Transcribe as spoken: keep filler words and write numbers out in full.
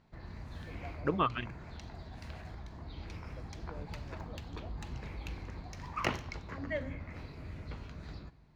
Đúng rồi.